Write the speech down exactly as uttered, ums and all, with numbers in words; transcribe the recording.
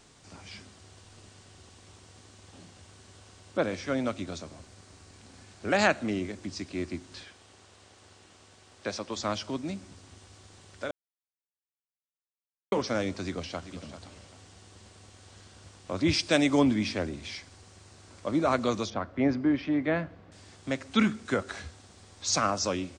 Veres Janinak igaza van. Lehet még egy picikét itt teszatoszáskodni, de gyorsan eljön az igazság pillanata. Az isteni gondviselés, a világgazdaság pénzbősége, meg trükkök százai